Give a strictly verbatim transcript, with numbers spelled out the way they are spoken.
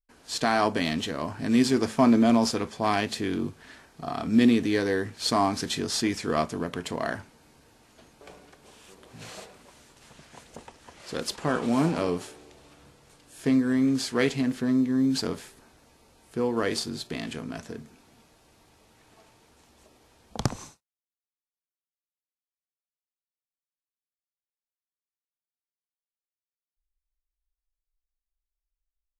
style banjo, and these are the fundamentals that apply to uh, many of the other songs that you'll see throughout the repertoire. So that's part one of fingerings, right-hand fingerings of Phil Rice's banjo method.